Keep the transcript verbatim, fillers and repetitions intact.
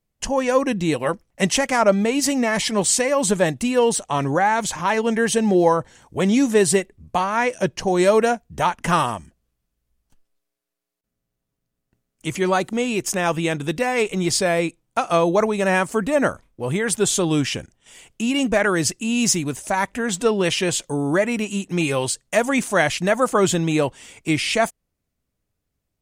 Toyota dealer and check out amazing national sales event deals on R A Vs, Highlanders, and more when you visit buy a toyota dot com. If you're like me, it's now the end of the day and you say, uh-oh, what are we going to have for dinner? Well, here's the solution. Eating better is easy with Factor's delicious, ready-to-eat meals. Every fresh, never frozen meal is chef